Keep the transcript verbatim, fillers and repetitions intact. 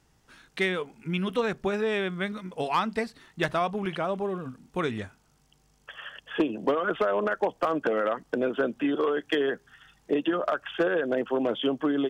que minutos después de o antes ya estaba publicado por, por ella. Sí, bueno, esa es una constante, ¿verdad? En el sentido de que ellos acceden a información privilegiada